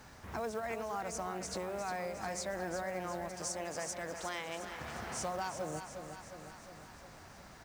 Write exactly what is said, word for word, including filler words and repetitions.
I was writing a lot of songs too. I, I started writing almost as soon as I started playing, so that was